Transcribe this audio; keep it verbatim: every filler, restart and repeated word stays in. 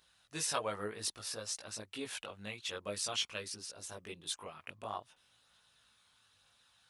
This, however, is possessed as a gift of nature by such places as have been described above.